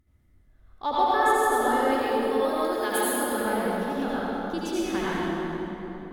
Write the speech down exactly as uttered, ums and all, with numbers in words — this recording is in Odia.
ଅବକାଶ ସମୟରେ ଗୋପବନ୍ଧୁ ଦାସଙ୍କ ଦ୍ୱାରା ଲିଖିତ କିଛି ଧାରା